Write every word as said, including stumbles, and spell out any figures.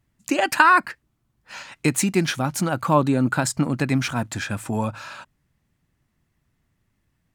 Der Tag! Er zieht den schwarzen Akkordeonkasten unter dem Schreibtisch hervor.